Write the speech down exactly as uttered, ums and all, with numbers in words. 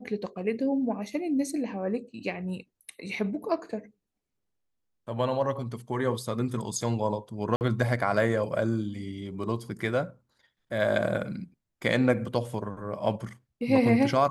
لتقاليدهم وعشان الناس اللي حواليك يعني يحبوك أكتر. طب انا مره كنت في كوريا واستخدمت العصيان غلط، والراجل ضحك عليا وقال لي بلطف كده: آه كانك بتحفر قبر. ما كنتش اعرف